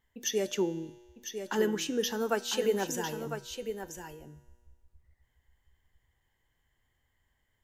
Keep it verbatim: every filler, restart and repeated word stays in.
i przyjaciółmi, i przyjaciółmi. Ale musimy szanować siebie, Ale musimy nawzajem. szanować siebie nawzajem.